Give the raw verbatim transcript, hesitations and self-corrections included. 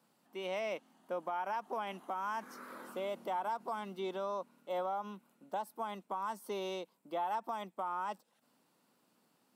है तो बारह पॉइंट पाँच से तेरह पॉइंट ज़ीरो एवं दस पॉइंट पाँच से ग्यारह पॉइंट पाँच